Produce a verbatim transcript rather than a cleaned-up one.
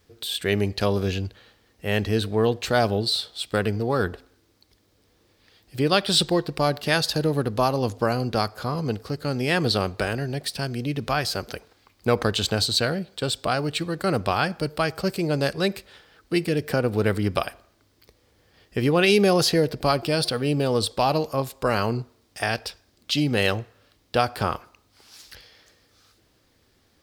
streaming television, and his world travels spreading the word. If you'd like to support the podcast, head over to bottle of brown dot com and click on the Amazon banner next time you need to buy something. No purchase necessary, just buy what you were going to buy, but by clicking on that link, we get a cut of whatever you buy. If you want to email us here at the podcast, our email is bottleofbrown at gmail dot com.